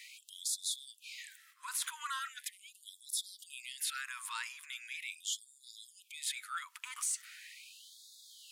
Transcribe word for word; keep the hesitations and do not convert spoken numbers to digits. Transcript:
What's going on with the what's happening outside of uh, evening meetings? Busy group. It's